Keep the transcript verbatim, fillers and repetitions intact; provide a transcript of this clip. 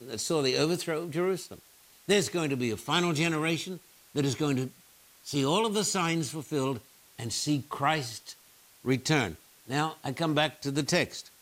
that saw the overthrow of Jerusalem. There's going to be a final generation that is going to see all of the signs fulfilled and see Christ return. Now, I come back to the text.